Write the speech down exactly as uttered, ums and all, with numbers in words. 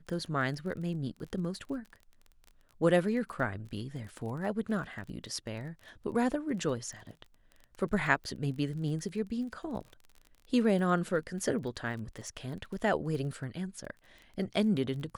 those minds where it may meet with the most work. Whatever your crime be, therefore, I would not have you despair, but rather rejoice at it, for perhaps it may be the means of your being called." He ran on for a considerable time with this cant, without waiting for an answer, and ended in declaring